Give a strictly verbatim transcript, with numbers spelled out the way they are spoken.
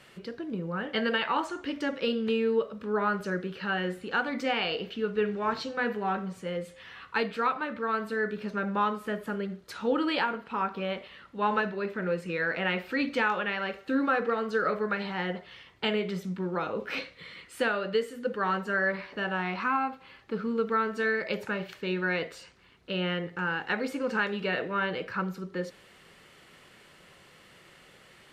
Picked up a new one. And then I also picked up a new bronzer because the other day, if you have been watching my vlogmases, I dropped my bronzer because my mom said something totally out of pocket while my boyfriend was here, and I freaked out and I like threw my bronzer over my head and it just broke. So this is the bronzer that I have, the Hoola bronzer. It's my favorite, and uh, every single time you get one, it comes with this